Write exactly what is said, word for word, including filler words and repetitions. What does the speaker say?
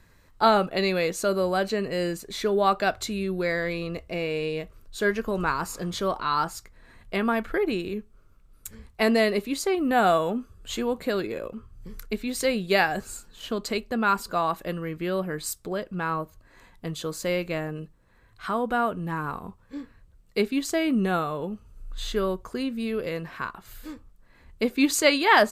Um, anyway, so the legend is she'll walk up to you wearing a surgical mask and she'll ask, "Am I pretty?" And then if you say no, she will kill you. If you say yes, she'll take the mask off and reveal her split mouth, and she'll say again, "How about now?" If you say no, she'll cleave you in half. If you say yes,